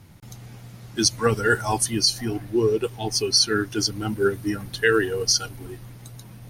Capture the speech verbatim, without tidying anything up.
His brother, Alpheus Field Wood, also served as a member of the Ontario Assembly.